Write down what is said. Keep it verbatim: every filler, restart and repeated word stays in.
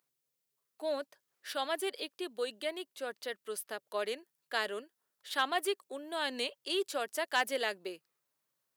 Comte সমাজের একটি বৈজ্ঞানিক চর্চার প্রস্তাব করেন কারণ সামাজিক উন্নয়নে এই চর্চা কাজে লাগবে।